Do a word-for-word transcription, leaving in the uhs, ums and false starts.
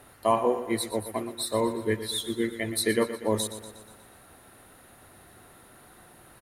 Taho is often served with sugarcane syrup or sauce.